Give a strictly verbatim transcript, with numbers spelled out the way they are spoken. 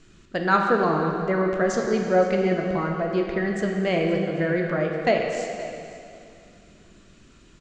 But not for long. They were presently broken in upon by the appearance of May with a very bright face.